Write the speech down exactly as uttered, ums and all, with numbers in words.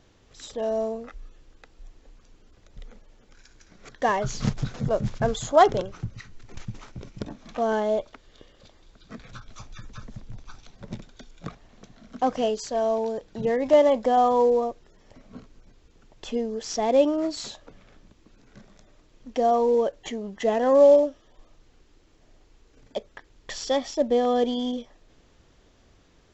So, guys, look, I'm swiping, but, okay, so you're gonna go to settings, go to general, accessibility,